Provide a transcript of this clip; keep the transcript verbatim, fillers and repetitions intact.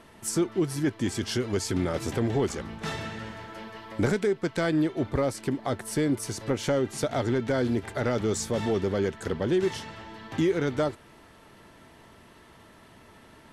ў дзве тысячы васямнаццатым годзе. На гэтае пытанне ў праскім акцэнце спрачаюцца аглядальнік радыё «Свабода» Валер Карбалевіч і рэдактор